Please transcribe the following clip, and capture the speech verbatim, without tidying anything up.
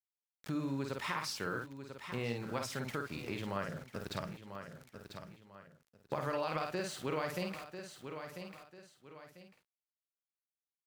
who was a pastor in Western Turkey, Asia Minor at the time. Well, I've read a lot about this. What do I think? What do I think? What do I think?